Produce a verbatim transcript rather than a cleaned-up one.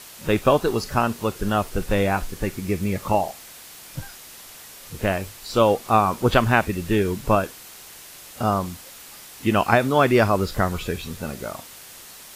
they felt it was conflict enough that they asked if they could give me a call. Okay, so, um, which I'm happy to do, but, um, you know, I have no idea how this conversation is going to go.